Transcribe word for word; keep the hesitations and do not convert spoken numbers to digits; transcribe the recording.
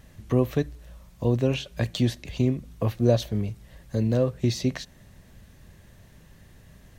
prophet, others accused him of blasphemy, and now he seeks